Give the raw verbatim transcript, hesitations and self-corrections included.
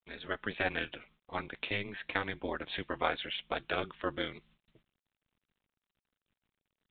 is represented on the Kings County Board of Supervisors by Doug Verboon.